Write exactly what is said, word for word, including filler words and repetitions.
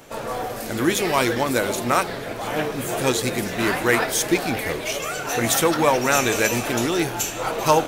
And the reason why he won that is not because he can be a great speaking coach, but he's so well-rounded that he can really help